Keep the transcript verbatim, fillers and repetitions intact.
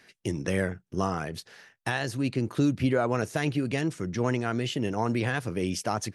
in their lives. As we conclude, Peter, I want to thank you again for joining our mission, and on behalf of A E Stotzik